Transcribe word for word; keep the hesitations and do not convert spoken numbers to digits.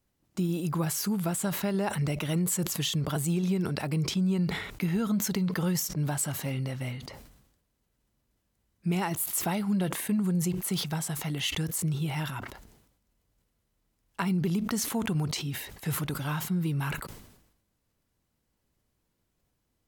Die Iguazú-Wasserfälle an der Grenze zwischen Brasilien und Argentinien gehören zu den größten Wasserfällen der Welt. Mehr als zweihundertfünfundsiebzig Wasserfälle stürzen hier herab. Ein beliebtes Fotomotiv für Fotografen wie Marco.